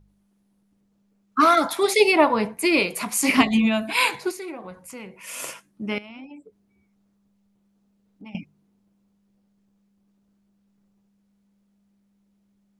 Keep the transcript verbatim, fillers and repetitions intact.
아 초식이라고 했지? 잡식 아니면 초식이라고 했지? 네. 네.